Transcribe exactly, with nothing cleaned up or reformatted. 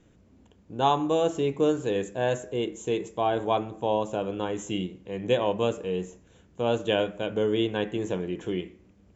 number sequence is S eight six five one four seven nine C and date of birth is first February nineteen seventy three